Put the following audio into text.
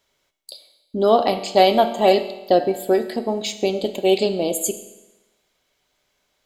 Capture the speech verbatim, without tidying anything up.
Nur ein kleiner Teil der Bevölkerung spendet regelmäßig.